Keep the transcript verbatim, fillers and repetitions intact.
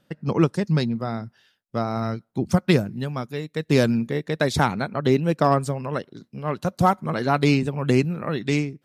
nỗ lực hết mình và và cũng phát triển, nhưng mà cái cái tiền cái cái tài sản đó, nó đến với con xong nó lại nó lại thất thoát, nó lại ra đi, xong nó đến nó lại đi.